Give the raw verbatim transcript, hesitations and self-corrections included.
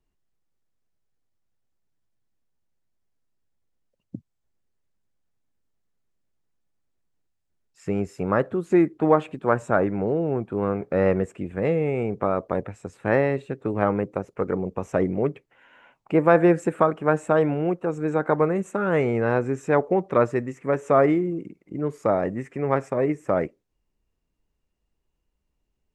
Sim, sim. Mas tu, se, tu acha que tu vai sair muito ano- é, mês que vem pra, pra ir pra essas festas? Tu realmente tá se programando pra sair muito? Porque vai ver, você fala que vai sair muito, às vezes acaba nem saindo, né? Às vezes é o contrário, você diz que vai sair e não sai. Diz que não vai sair e sai.